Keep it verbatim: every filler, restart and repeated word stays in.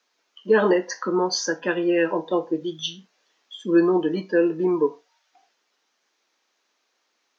Garnett commence sa carrière en tant que D J sous le nom de Little Bimbo.